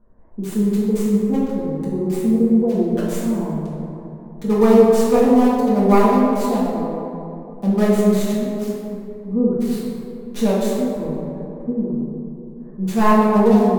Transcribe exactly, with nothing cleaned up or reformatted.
He seemed to disenfranchised to the receding wave of time, to the wave spreading out in a widening chapel, embracing streets, roofs, church steeples, fields, and traveling along